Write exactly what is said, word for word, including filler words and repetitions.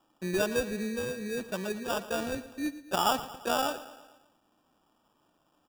पंद्रहवें दिन में ये समझ में आता है कि कास्ट का